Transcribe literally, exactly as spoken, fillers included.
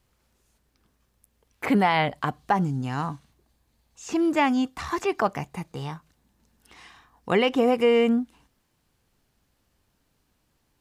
그날 아빠는요, 심장이 터질 것 같았대요. 원래 계획은